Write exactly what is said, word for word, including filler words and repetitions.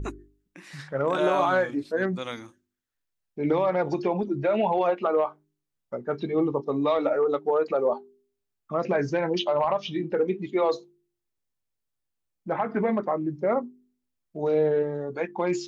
كان هو اللي هو لا عادي، مش فاهم؟ للدرجة. اللي هو انا كنت بموت قدامه، هو هيطلع لوحده. فالكابتن يقول له طب طلعه، لا يقول لك هو هيطلع لوحده. انا اطلع ازاي؟ انا مش انا ما اعرفش دي، انت رميتني فيه اصلا. لحد بقى ما اتعلمتها وبقيت كويس